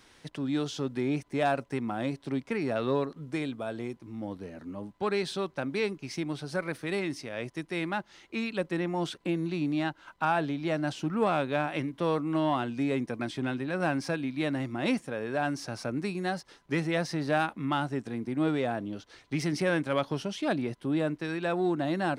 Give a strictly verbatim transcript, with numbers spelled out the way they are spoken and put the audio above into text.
estudioso de este arte, maestro y creador del ballet moderno. Por eso también quisimos hacer referencia a este tema y la tenemos en línea a Liliana Zuluaga en torno al Día Internacional de la Danza. Liliana es maestra de danzas andinas desde hace ya más de treinta y nueve años, licenciada en Trabajo Social y estudiante de la UNA en Arte.